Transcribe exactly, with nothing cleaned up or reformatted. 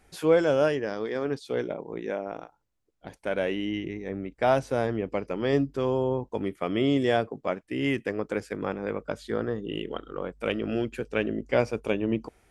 Venezuela, Daira, voy a Venezuela, voy a, a estar ahí en mi casa, en mi apartamento, con mi familia, compartir. Tengo tres semanas de vacaciones y bueno, los extraño mucho, extraño mi casa, extraño mi